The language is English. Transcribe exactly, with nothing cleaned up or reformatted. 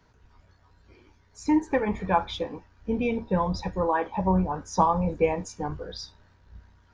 Since their introduction, Indian films have relied heavily on song and dance numbers.